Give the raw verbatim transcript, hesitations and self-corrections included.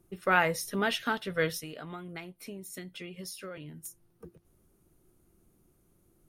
gave rise to much controversy among nineteenth century historians.